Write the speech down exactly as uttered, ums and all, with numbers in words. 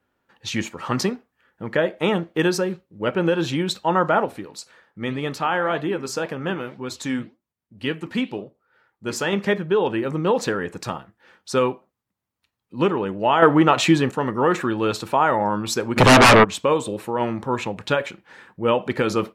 It's used for hunting, okay? And it is a weapon that is used on our battlefields. I mean, the entire idea of the Second Amendment was to give the people the same capability of the military at the time. So, literally, why are we not choosing from a grocery list of firearms that we can have at our disposal for our own personal protection? Well, because of